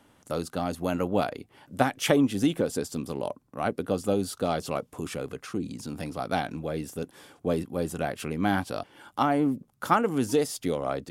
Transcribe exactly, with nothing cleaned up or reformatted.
Those guys went away. That changes ecosystems a lot, right? Because those guys like push over trees and things like that in ways that ways ways that actually matter. I kind of resist your idea